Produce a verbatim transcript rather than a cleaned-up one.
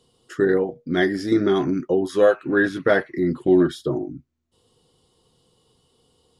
Trail, Magazine Mountain, Ozark, Razorback, and Cornerstone.